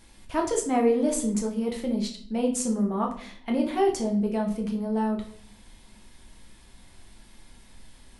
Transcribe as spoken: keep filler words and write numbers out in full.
Countess Mary listened till he had finished, made some remark, and in her turn began thinking aloud.